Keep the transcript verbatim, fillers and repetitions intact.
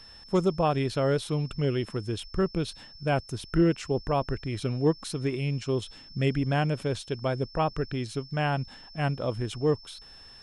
For the bodies are assumed merely for this purpose, that the spiritual properties and works of the angels may be manifested by the properties of man and of his works.